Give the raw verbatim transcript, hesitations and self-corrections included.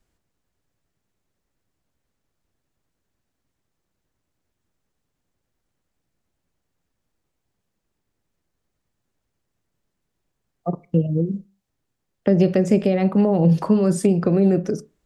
Ok. Pues yo pensé que eran como, como cinco minutos.